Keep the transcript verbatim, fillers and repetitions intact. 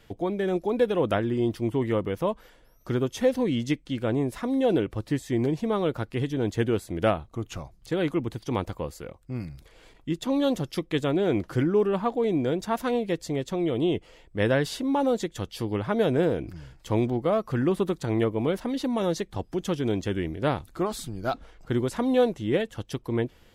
꼰대는 꼰대대로 난리인 중소기업에서 그래도 최소 이직 기간인 삼 년을 버틸 수 있는 희망을 갖게 해주는 제도였습니다. 그렇죠. 제가 이걸 못해서 좀 안타까웠어요. 음. 이 청년저축계좌는 근로를 하고 있는 차상위 계층의 청년이 매달 십만 원씩 저축을 하면은 음. 정부가 근로소득 장려금을 삼십만 원씩 덧붙여주는 제도입니다. 그렇습니다. 그리고 삼 년 뒤에 저축금의